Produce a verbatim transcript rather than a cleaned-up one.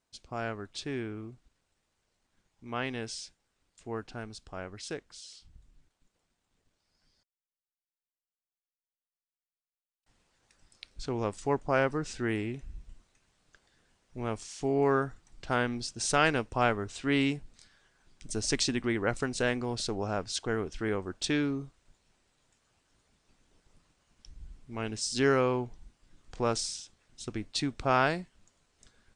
pi over two minus four times pi over six. So we'll have four pi over three. We'll have four times the sine of pi over three. It's a sixty degree reference angle, so we'll have square root three over two minus zero plus, this will be two pi.